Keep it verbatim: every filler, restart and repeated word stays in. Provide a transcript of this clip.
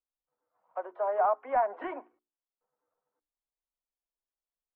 Ada cahaya api, anjing!